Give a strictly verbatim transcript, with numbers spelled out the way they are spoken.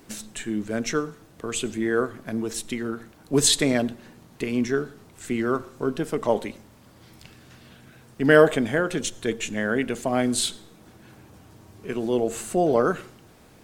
to venture, persevere, and withstand danger, fear, or difficulty. The American Heritage Dictionary defines it a little fuller